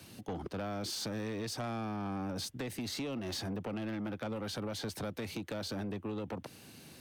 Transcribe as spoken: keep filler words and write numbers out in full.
Tras eh, esas decisiones de poner en el mercado reservas estratégicas de crudo por